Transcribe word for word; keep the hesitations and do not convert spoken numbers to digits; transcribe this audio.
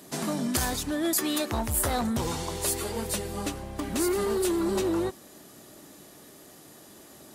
Je me suis renfermée.